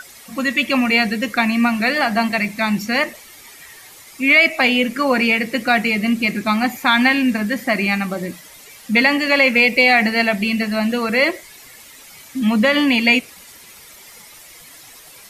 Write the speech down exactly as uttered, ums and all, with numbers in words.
புதுப்பிக்க முடியாதது கனிமங்கள், அதான் கரெக்ட் ஆன்சர். இழைப்பயிருக்கு ஒரு எடுத்துக்காட்டு எதுன்னு கேட்டிருக்காங்க. சணல்ன்றது சரியான பதில். விலங்குகளை வேட்டையாடுதல் அப்படின்றது வந்து ஒரு முதல் நிலை